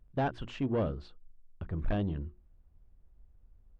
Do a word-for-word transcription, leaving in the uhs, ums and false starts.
That's what she was, a companion.